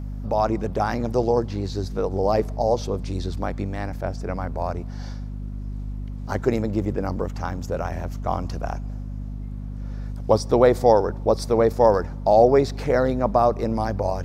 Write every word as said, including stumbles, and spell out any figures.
body, the dying of the Lord Jesus, that the life also of Jesus might be manifested in my body. I couldn't even give you the number of times that I have gone to that. What's the way forward? What's the way forward? Always carrying about in my body